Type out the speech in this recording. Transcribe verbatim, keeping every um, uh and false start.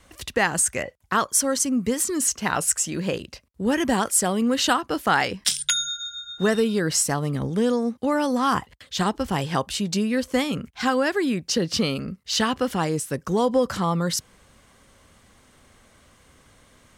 Basket, outsourcing business tasks you hate. What about selling with Shopify? Whether you're selling a little or a lot, Shopify helps you do your thing, however you cha-ching. Shopify is the global commerce